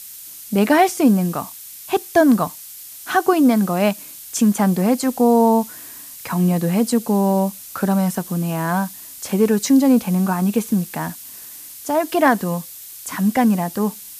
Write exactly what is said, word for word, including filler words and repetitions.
내가 할 수 있는 거, 했던 거, 하고 있는 거에 칭찬도 해주고 격려도 해주고 그러면서 보내야 제대로 충전이 되는 거 아니겠습니까? 짧게라도 잠깐이라도